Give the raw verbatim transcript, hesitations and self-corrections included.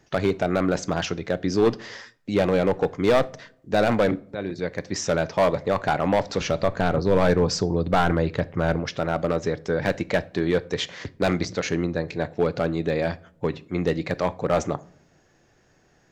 a héten nem lesz második epizód, ilyen-olyan okok miatt, de nem baj, előzőeket vissza lehet hallgatni, akár a Mavcosat, akár az olajról szólót, bármelyiket, mert mostanában azért heti kettő jött, és nem biztos, hogy mindenkinek volt annyi ideje, hogy mindegyiket akkor aznap